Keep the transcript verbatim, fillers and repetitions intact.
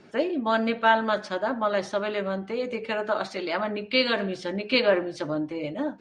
चाहिँ म नेपालमा छँदा मलाई सबैले भन्थे यतिखेर त अस्ट्रेलियामा निकै गर्मी छ निकै गर्मी छ भन्थे होइन।